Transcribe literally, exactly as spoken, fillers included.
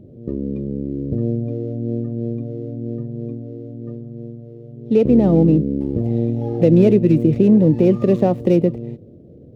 Liebe Naomi, wenn wir über unsere Kinder und die Elternschaft reden,